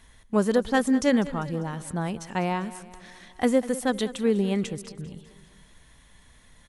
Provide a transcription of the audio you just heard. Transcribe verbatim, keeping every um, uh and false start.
"Was it a pleasant dinner party last night?" I asked, as if the subject really interested me.